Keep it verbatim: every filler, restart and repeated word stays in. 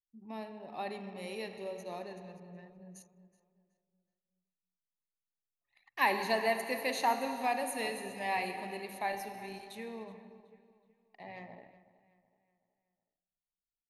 Uma hora e meia, duas horas, mais ou menos. Ah, ele já deve ter fechado várias vezes, né? Aí quando ele faz o vídeo,